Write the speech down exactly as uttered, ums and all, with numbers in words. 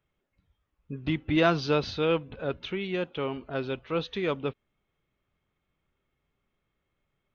DiPiazza served a three-year term as a trustee of the